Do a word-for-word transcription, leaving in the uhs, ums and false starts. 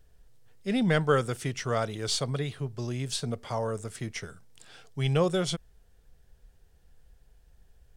Any member of the Futurati is somebody who believes in the power of the future. We know there's a